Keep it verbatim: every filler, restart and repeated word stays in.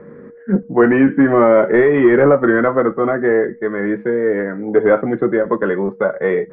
Buenísima. Ey, eres la primera persona que, que me dice desde hace mucho tiempo que le gusta. Eh,